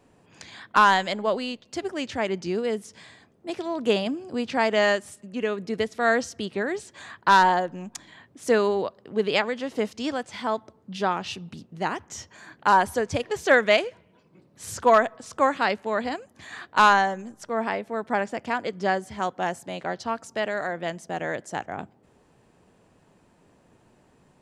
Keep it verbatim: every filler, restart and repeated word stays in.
Um, and what we typically try to do is make a little game. We try to, you know, do this for our speakers. Um, so with the average of fifty, let's help Josh beat that. Uh, so take the survey, score, score high for him. Um, score high for products that count. It does help us make our talks better, our events better, et cetera.